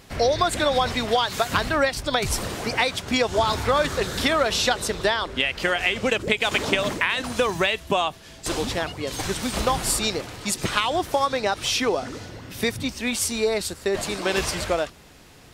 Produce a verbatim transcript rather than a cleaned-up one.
Almost going to one v one, but underestimates the H P of Wild Growth, and Kira shuts him down. Yeah, Kira able to pick up a kill and the red buff. Champion, because we've not seen him. He's power farming up, sure. fifty-three C S at thirteen minutes, he's got a